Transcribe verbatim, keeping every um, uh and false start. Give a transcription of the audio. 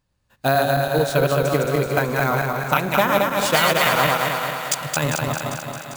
Uh, also, I'd like to give a big thank out. Thank out. Shout out. Thank out.